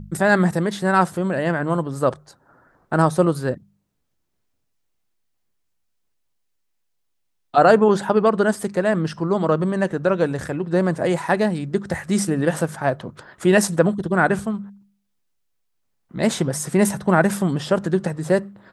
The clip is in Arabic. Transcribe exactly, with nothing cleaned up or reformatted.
فانا ما اهتمتش ان انا اعرف في يوم من الايام عنوانه بالظبط. انا هوصله ازاي؟ قرايبي واصحابي برضه نفس الكلام، مش كلهم قريبين منك للدرجه اللي يخلوك دايما في اي حاجه يديك تحديث للي بيحصل في حياتهم. في ناس انت ممكن تكون عارفهم. ماشي، بس في ناس هتكون عارفهم مش شرط يديك تحديثات.